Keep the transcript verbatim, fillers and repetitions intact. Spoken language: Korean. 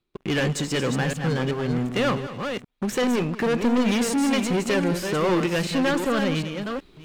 이런 주제로 말씀을 나누고 있는데요. 목사님, 그렇다면 예수님의 제자로서 우리가 신앙생활을